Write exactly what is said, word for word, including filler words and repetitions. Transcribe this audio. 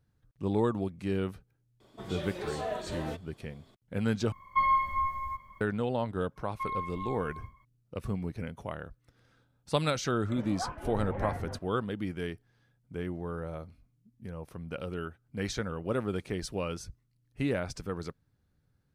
the Lord will give the victory to the king. And then Jehoshaphat, they're no longer a prophet of the Lord of whom we can inquire. So I'm not sure who these four hundred prophets were. Maybe they they were, uh, you know, from the other nation or whatever the case was. He asked if there was a